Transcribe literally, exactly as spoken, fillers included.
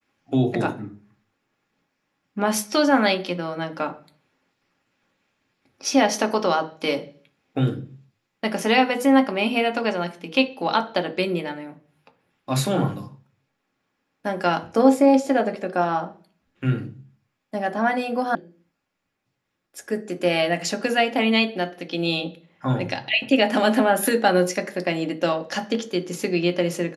ほうほう。なんか、マストじゃないけど、なんか、シェアしたことはあって、うん。なんかそれは別になんかメンヘラとかじゃなくて結構あったら便利なのよ。あ、そうなんだ。なんか同棲してた時とか、うん。なんかたまにご飯作ってて、なんか食材足りないってなった時に、なんうん。か相手がたまたまスーパーの近くとかにいると買ってきてってすぐ言えたりする